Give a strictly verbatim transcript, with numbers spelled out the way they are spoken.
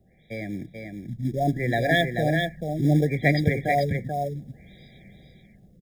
Eh, eh, amplio el abrazo, un hombre que se ha expresado